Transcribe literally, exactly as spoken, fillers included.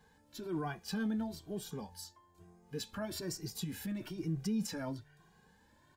to the right terminals or slots. This process is too finicky and detailed